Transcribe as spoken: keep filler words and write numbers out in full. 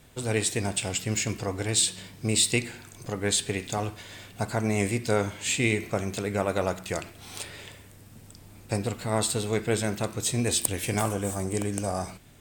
Dar este în același timp și un progres mistic, un progres spiritual, la care ne invită și Părintele Gala Galaction. Pentru că astăzi voi prezenta puțin despre finalul Evangheliei de la